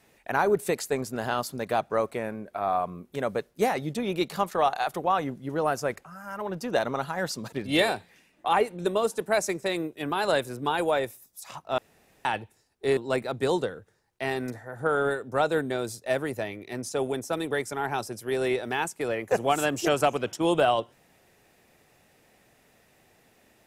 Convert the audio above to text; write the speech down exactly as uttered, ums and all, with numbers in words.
And I would fix things in the house when they got broken, um, you know, but yeah, you do, you get comfortable. After a while, you, you realize, like, oh, I don't want to do that. I'm going to hire somebody to yeah. do it. Yeah. I, the most depressing thing in my life is my wife's uh, dad is like a builder, and her, her brother knows everything. And so when something breaks in our house, it's really emasculating, because one of them shows up with a tool belt.